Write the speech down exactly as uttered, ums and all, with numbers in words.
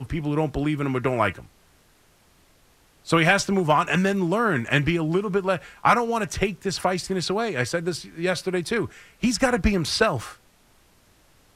of people who don't believe in him or don't like him. So he has to move on and then learn and be a little bit less. I don't want to take this feistiness away. I said this yesterday, too. He's got to be himself.